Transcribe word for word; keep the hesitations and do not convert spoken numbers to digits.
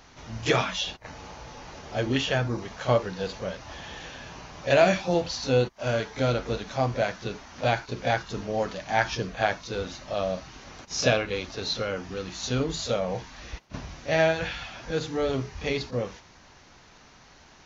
Gosh, I wish I would recover this one. And I hope that uh, gonna put a comeback to back to back to more the action-packed uh, Saturday to start really soon. So, and it's really pace for